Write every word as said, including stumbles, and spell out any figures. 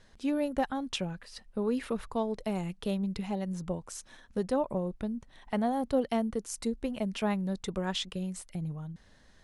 During the entr'acte, a whiff of cold air came into Helen's box, the door opened, and Anatole entered stooping and trying not to brush against anyone.